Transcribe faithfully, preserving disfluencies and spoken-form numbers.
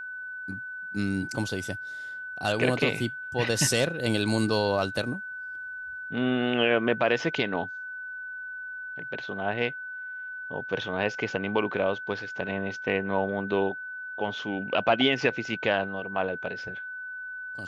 mm, ¿cómo se dice? ¿Algún Creo otro que tipo de ser en el mundo alterno? mm, eh, me parece que no. El personaje o personajes que están involucrados pues están en este nuevo mundo con su apariencia física normal al parecer.